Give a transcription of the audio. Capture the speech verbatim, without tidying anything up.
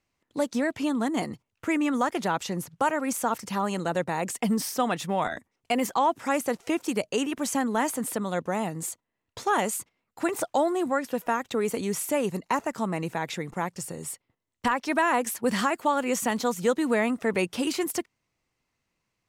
Like European linen, premium luggage options, buttery soft Italian leather bags, and so much more. And is all priced at fifty to eighty percent less than similar brands. Plus, Quince only works with factories that use safe and ethical manufacturing practices. Pack your bags with high-quality essentials you'll be wearing for vacations to